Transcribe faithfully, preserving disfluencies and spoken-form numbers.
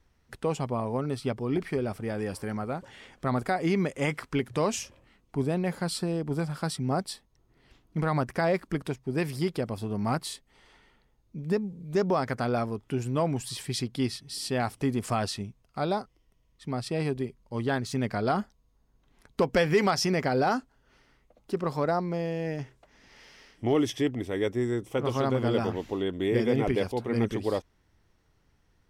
εκτός από αγώνες για πολύ πιο ελαφριά διαστρέμματα. Πραγματικά είμαι έκπληκτος που δεν, έχασε, που δεν θα χάσει μάτς. Είμαι πραγματικά έκπληκτος που δεν βγήκε από αυτό το μάτς. Δεν, δεν μπορώ να καταλάβω τους νόμους της φυσικής σε αυτή τη φάση. Αλλά σημασία έχει ότι ο Γιάννης είναι καλά, το παιδί μας είναι καλά και προχωράμε. Μόλις ξύπνησα, γιατί φέτος δεν βλέπω πολύ N B A, δεν, δεν αντέχω, πρέπει να ξεκουραστώ.